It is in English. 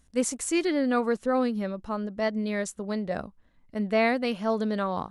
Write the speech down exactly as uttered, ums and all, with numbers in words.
They succeeded in overthrowing him upon the bed nearest the window, and there they held him in awe.